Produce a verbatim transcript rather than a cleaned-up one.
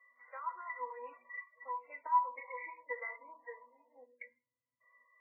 Dans la journée, son départ au bénéfice de la ville de Munich.